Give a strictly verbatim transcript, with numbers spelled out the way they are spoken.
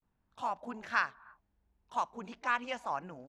ขอบคุณค่ะขอบคุณที่กล้าที่จะสอนหนู